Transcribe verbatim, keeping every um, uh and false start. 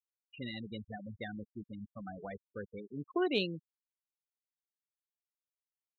shenanigans that went down this weekend for my wife's birthday, including